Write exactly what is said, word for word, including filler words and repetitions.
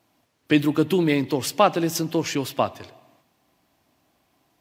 Pentru că Tu mi-ai întors spatele, îți întorc și eu spatele.